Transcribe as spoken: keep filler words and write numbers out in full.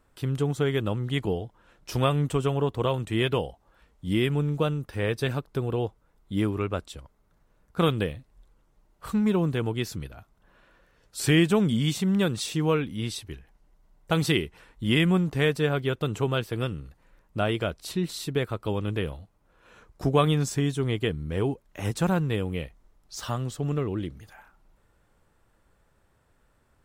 김종서에게 넘기고 중앙조정으로 돌아온 뒤에도 예문관 대제학 등으로 예우를 받죠. 그런데 흥미로운 대목이 있습니다. 세종 이십 년 시월 이십일, 당시 예문 대제학이었던 조말생은 나이가 칠십에 가까웠는데요, 국왕인 세종에게 매우 애절한 내용의 상소문을 올립니다.